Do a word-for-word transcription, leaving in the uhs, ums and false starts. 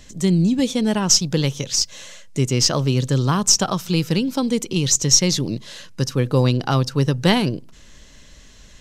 De nieuwe generatie beleggers. Dit is alweer de laatste aflevering van dit eerste seizoen. But we're going out with a bang.